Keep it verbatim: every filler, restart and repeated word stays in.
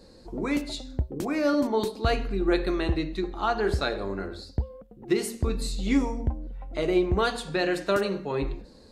which will most likely recommend it to other site owners. This puts you at a much better starting point